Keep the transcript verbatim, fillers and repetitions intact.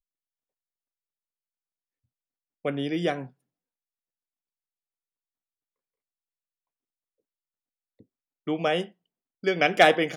วันนี้หรือยังรู้ไหมเรื่องนั้นกลายเป็น